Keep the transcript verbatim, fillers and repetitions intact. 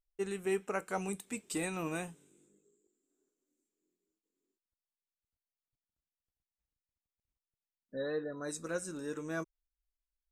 Ele veio pra cá muito pequeno, né? É, ele é mais brasileiro. Minha